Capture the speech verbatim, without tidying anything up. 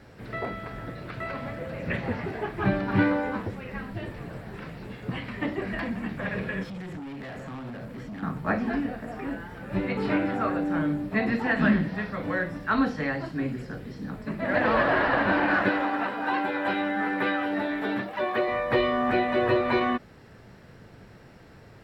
Why do you do that? That's good. It changes all the time. It just has like different words. I'm gonna say I just made this up just now too.